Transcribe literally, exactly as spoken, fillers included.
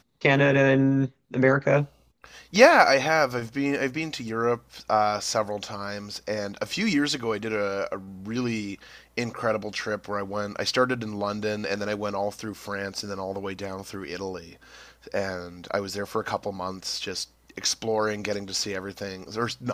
Canada and America? Yeah, I have. I've been I've been to Europe uh, several times, and a few years ago I did a, a really incredible trip where I went. I started in London, and then I went all through France, and then all the way down through Italy, and I was there for a couple months, just exploring, getting to see everything, or